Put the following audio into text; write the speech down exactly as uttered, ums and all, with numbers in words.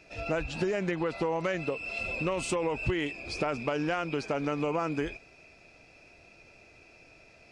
La gente in questo momento non solo qui sta sbagliando e sta andando avanti